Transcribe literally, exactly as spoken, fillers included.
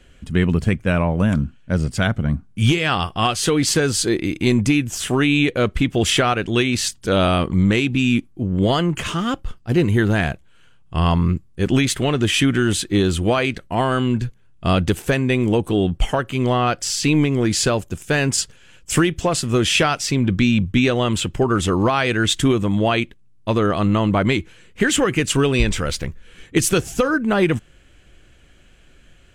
to be able to take that all in as it's happening. Yeah. Uh, so he says, indeed, three uh, people shot at least, uh, maybe one cop. I didn't hear that. Um, at least one of the shooters is white, armed, uh, defending local parking lot, seemingly self-defense. Three plus of those shots seem to be B L M supporters or rioters, two of them white, other unknown by me. Here's where it gets really interesting. It's the third night of